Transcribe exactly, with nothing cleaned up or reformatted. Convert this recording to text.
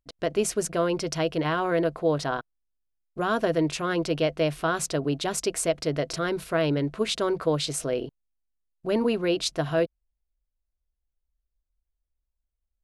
but this was going to take an hour and a quarter. Rather than trying to get there faster, we just accepted that time frame and pushed on cautiously. When we reached the hotel,